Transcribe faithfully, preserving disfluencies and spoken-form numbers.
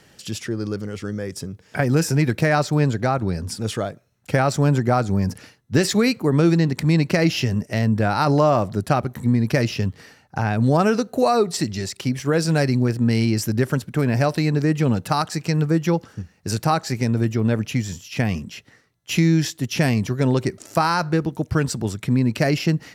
just truly living as roommates. And hey, listen, either chaos wins or God wins. That's right. Chaos wins or God's wins. This week, we're moving into communication, and uh, I love the topic of communication. Uh, and one of the quotes that just keeps resonating with me is the difference between a healthy individual and a toxic individual hmm. is a toxic individual never chooses to change. Choose to change. We're going to look at five biblical principles of communication.